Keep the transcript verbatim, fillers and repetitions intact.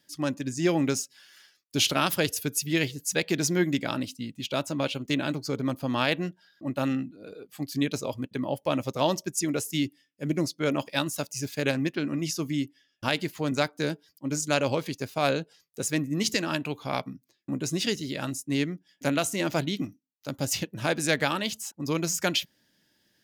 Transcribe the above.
Instrumentalisierung des, des Strafrechts für zivilrechtliche Zwecke, das mögen die gar nicht, die, die Staatsanwaltschaft. Den Eindruck sollte man vermeiden. Und dann äh, funktioniert das auch mit dem Aufbau einer Vertrauensbeziehung, dass die Ermittlungsbehörden auch ernsthaft diese Fälle ermitteln und nicht so wie Heike vorhin sagte, und das ist leider häufig der Fall, dass wenn die nicht den Eindruck haben und das nicht richtig ernst nehmen, dann lassen die einfach liegen. Dann passiert ein halbes Jahr gar nichts und so, und das ist ganz schwierig.